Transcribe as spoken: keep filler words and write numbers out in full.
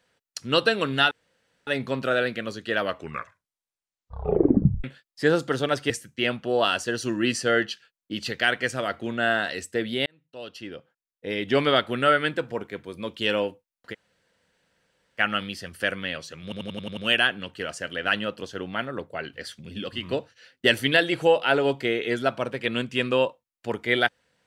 No tengo nada en contra de alguien que no se quiera vacunar. Si esas personas quieren este tiempo a hacer su research y checar que esa vacuna esté bien, todo chido. Eh, yo me vacuné obviamente porque pues no quiero que uno a mí se enferme o se mu mu mu muera. No quiero hacerle daño a otro ser humano, lo cual es muy lógico. Mm. Y al final dijo algo que es la parte que no entiendo por qué la